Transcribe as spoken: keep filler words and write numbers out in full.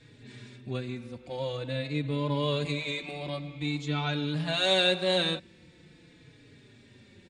وإذ قال إبراهيم رب اجعل هذا